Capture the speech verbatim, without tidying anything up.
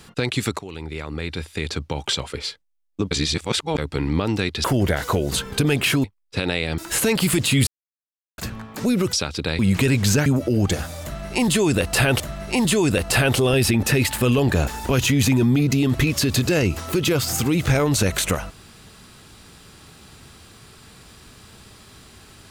Thank you for calling the Almeida Theatre box office. The Ziziphos open Monday to Kodak calls to make sure ten a.m. Thank you for choosing. We look Saturday where you get exactly your order. Enjoy the tant Enjoy the tantalizing taste for longer by choosing a medium pizza today for just three pounds extra.